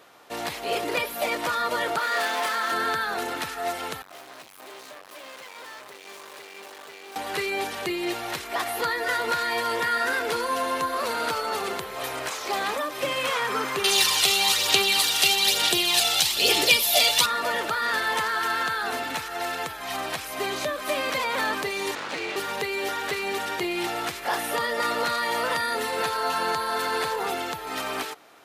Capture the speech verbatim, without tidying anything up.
Как соль на мою рану, короткие руки, и вместе по бульварам спешу к тебе, а ты, ты, ты, ты, ты, как соль на мою рану.